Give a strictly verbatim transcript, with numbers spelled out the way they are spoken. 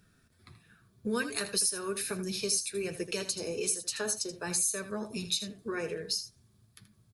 One episode from the history of the Getae is attested by several ancient writers.